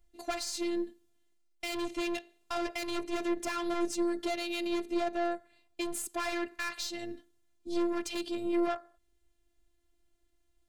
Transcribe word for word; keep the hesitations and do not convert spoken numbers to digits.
question anything of any of the other downloads you were getting, any of the other inspired action you were taking, you were